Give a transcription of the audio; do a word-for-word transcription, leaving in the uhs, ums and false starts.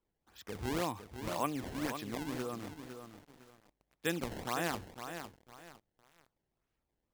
skal høre, hvad ånden siger til mulighederne. Den, der fejrer,